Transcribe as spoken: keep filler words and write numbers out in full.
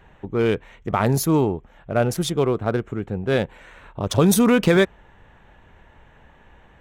을 만수라는 수식어로 다들 부를 텐데 어, 전술을 계획